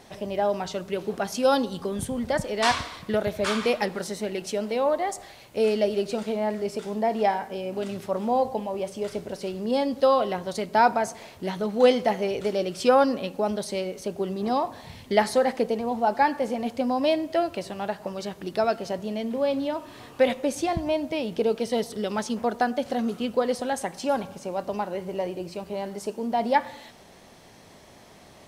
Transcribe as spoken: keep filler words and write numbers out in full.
Ha generado mayor preocupación y consultas era lo referente al proceso de elección de horas. Eh, la Dirección General de Secundaria eh, bueno, informó cómo había sido ese procedimiento, las dos etapas, las dos vueltas de, de la elección, eh, cuándo se, se culminó, las horas que tenemos vacantes en este momento, que son horas, como ella explicaba, que ya tienen dueño, pero especialmente, y creo que eso es lo más importante, es transmitir cuáles son las acciones que se va a tomar desde la Dirección General de Secundaria